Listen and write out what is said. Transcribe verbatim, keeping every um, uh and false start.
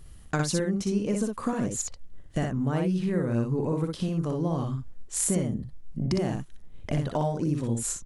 Our certainty is of Christ, that mighty hero who overcame the law, sin, death, and all evils.